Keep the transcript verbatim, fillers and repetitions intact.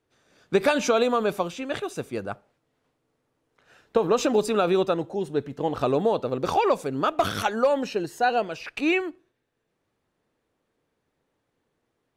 וכאן שואלים המפרשים, איך יוסף ידע? טוב, לא שהם רוצים להעביר אותנו קורס בפתרון חלומות, אבל בכל אופן, מה בחלום של שר המשקים